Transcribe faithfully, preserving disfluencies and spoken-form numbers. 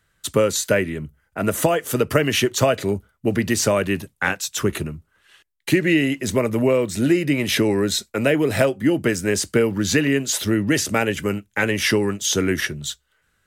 Spurs Stadium, and the fight for the Premiership title will be decided at Twickenham. Q B E is one of the world's leading insurers, and they will help your business build resilience through risk management and insurance solutions.